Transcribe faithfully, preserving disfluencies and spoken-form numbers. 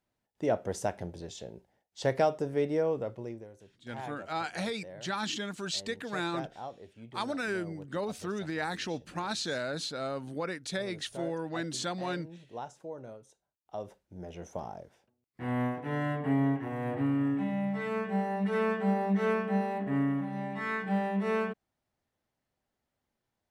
the upper second position. Check out the video. I believe there's a Jennifer. Uh, hey, there. Josh, Jennifer, stick around. I want to go through the actual process of what it takes for when someone... End, last four notes of measure five.